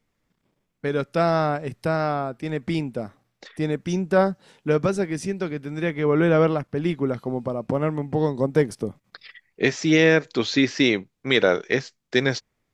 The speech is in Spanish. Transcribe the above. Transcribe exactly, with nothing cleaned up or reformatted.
Pero está, está, tiene pinta. Tiene pinta. Lo que pasa es que siento que tendría que volver a ver las películas como para ponerme un poco en contexto. Es cierto, sí, sí. Mira, es, tienes